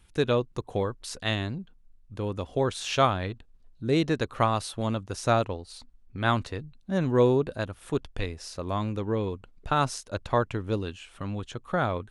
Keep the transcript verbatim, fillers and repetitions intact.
lifted out the corpse and, though the horse shied, laid it across one of the saddles, mounted, and rode at a foot pace along the road, past a Tartar village from which a crowd